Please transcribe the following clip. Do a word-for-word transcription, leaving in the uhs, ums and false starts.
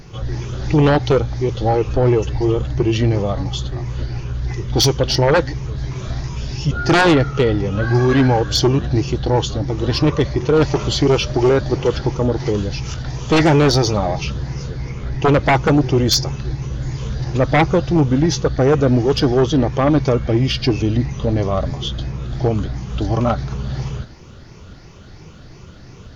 Tu noter je tvoje polje, odkud preži nevarnost. Ko se pa človek hitreje pelje, ne govorimo o absolutni hitrosti, ampak greš nekaj hitreje, fokusiraš pogled v točko, kamor pelješ. Tega ne zaznavaš. To je napaka motorista. Napaka avtomobilista pa je, da mogoče vozi na pamet ali pa išče veliko nevarnost. Kombi, tovornjak.